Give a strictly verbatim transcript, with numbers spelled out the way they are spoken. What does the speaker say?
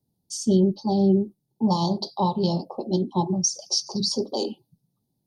Scene playing loud audio equipment almost exclusively.